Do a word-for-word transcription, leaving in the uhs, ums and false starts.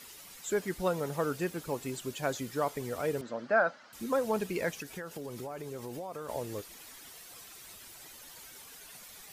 So if you're playing on harder difficulties, which has you dropping your items on death, you might want to be extra careful when gliding over water on look.